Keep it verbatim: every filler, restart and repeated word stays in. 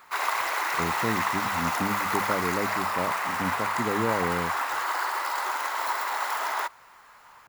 heu, sur YouTube, donc n'hésitez pas à aller liker ça. Ils ont sorti d'ailleurs, heu